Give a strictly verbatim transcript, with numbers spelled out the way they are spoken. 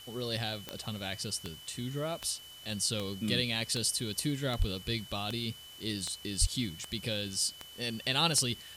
really have a ton of access to two drops, and so mm. getting access to a two drop with a big body is is huge because and and honestly,